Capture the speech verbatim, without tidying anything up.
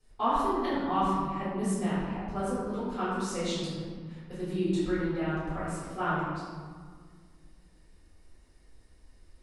Often and often had Miss Mapp had pleasant little conversations with him, with a view to bringing down the price of flounders.